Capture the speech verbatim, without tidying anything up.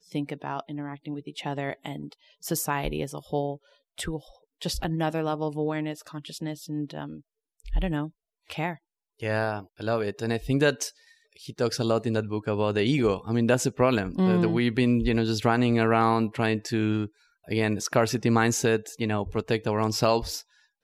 think about interacting with each other and society as a whole to just another level of awareness, consciousness, and um, I don't know, care. Yeah, I love it. And I think that he talks a lot in that book about the ego. I mean, that's the problem. Mm. That we've been, you know, just running around trying to, again, scarcity mindset, you know, protect our own selves.